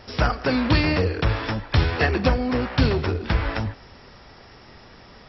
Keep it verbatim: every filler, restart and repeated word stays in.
Something weird, and it don't look good.